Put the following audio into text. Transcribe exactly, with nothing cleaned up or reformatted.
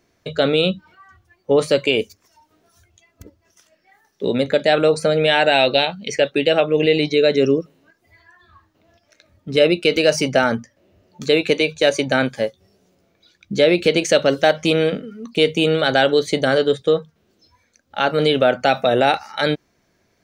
कमी हो सके। तो उम्मीद करते हैं आप लोग समझ में आ रहा होगा। इसका पीडीएफ आप लोग ले लीजिएगा जरूर। जैविक खेती का सिद्धांत। जैविक खेती का क्या सिद्धांत है? जैविक खेती की सफलता तीन के तीन आधारभूत सिद्धांत है दोस्तों। आत्मनिर्भरता पहला,